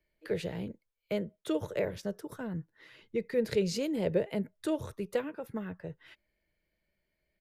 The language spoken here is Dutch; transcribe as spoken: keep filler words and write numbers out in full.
zijn en toch ergens naartoe gaan. Je kunt geen zin hebben en toch die taak afmaken.